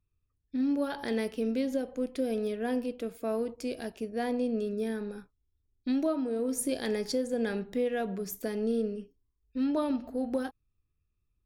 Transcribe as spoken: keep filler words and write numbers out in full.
Mbwa anakimbiza puto yenye rangi tofauti akidhani ni nyama. Mbwa mweusi anacheza na mpira bustanini. Mbwa mkubwa